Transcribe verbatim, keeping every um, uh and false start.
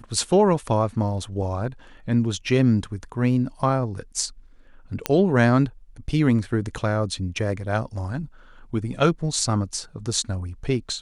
It was four or five miles wide and was gemmed with green islets, and all round, appearing through the clouds in jagged outline, were the opal summits of the snowy peaks.